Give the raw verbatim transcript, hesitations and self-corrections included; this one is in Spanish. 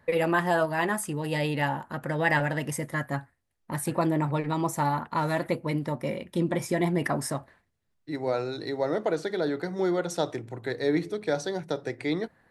pero me has dado ganas y voy a ir a, a probar a ver de qué se trata. Así cuando nos volvamos a, a ver te cuento qué, qué impresiones me causó. Igual, igual me parece que la yuca es muy versátil porque he visto que hacen hasta tequeños